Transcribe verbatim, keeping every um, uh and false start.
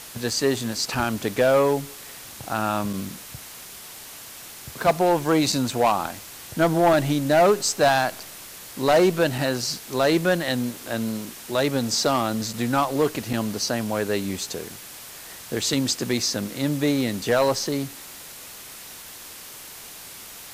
the decision it's time to go. Um, a couple of reasons why. Number one, he notes that Laban has Laban and, and Laban's sons do not look at him the same way they used to. There seems to be some envy and jealousy.